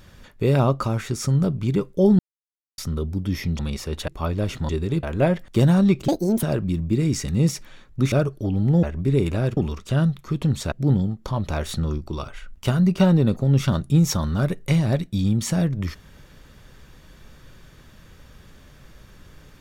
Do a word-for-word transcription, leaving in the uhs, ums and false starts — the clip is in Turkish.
veya karşısında biri olmasında bu düşünceyi seçer, paylaşmaceleri derler. Genellikle iyimser bir bireyseniz dışarı olumlu bireyler olurken kötümser bunun tam tersini uygular. Kendi kendine konuşan insanlar eğer iyimser düş